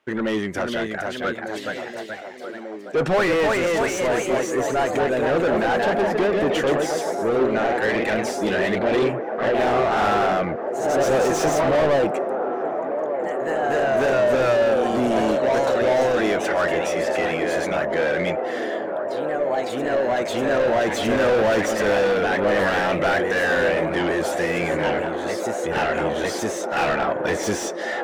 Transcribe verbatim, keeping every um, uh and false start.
An amazing touchdown. The point is, it's not good. I know the matchup is good. Detroit's really not great against, you know, anybody right now. Um, so it's just more like the the the, the quality of targets he's getting is just not good. I mean, Geno likes Geno likes Geno likes Geno likes to run around back there and do his thing, and it's just I don't know. It's just I don't know. It's just.